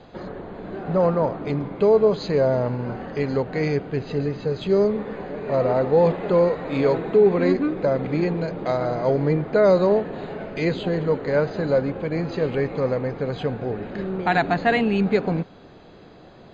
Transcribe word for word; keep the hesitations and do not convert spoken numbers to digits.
No, no, en todo, sea en lo que es especialización, para agosto y octubre uh-huh. también ha aumentado. Eso es lo que hace la diferencia al resto de la administración pública. Para pasar en limpio,